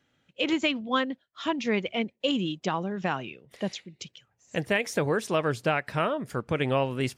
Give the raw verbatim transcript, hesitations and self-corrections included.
It is a one hundred eighty dollars value. That's ridiculous. And thanks to horse lovers dot com for putting all of these